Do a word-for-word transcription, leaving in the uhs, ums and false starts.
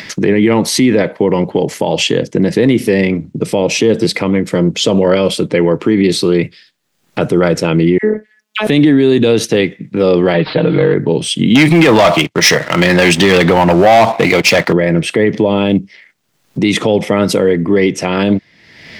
You know, you don't see that quote unquote fall shift. And if anything, the fall shift is coming from somewhere else that they were previously at the right time of year. I think it really does take the right set of variables. You can get lucky for sure. I mean, there's deer that go on a walk, they go check a random scrape line. These cold fronts are a great time